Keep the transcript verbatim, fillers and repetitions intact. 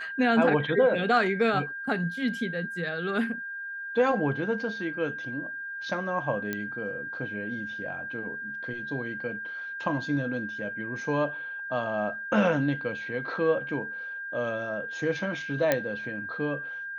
那样哎，才可以我觉得得到一个我很具体的结论。对啊，我觉得这是一个挺相当好的一个科学议题啊，就可以作为一个创新的论题啊。比如说，呃，那个学科就呃学生时代的选科